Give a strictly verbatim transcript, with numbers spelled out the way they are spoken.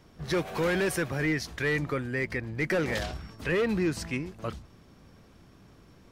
जो कोयले से भरी इस ट्रेन को लेकर निकल गया, ट्रेन भी उसकी और